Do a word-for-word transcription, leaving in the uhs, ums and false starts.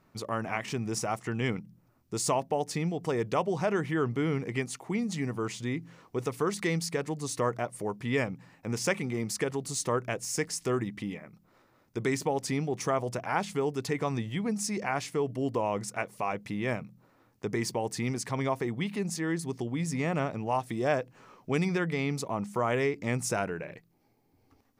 are in action this afternoon. The softball team will play a doubleheader here in Boone against Queens University, with the first game scheduled to start at four p m and the second game scheduled to start at six thirty p m The baseball team will travel to Asheville to take on the U N C Asheville Bulldogs at five p m The baseball team is coming off a weekend series with Louisiana and Lafayette, winning their games on Friday and Saturday.